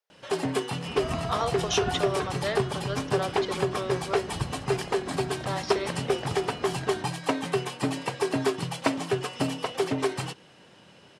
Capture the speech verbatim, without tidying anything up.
Ал кошумчалагандай, кыргыз тарап террорго таасир этпейт.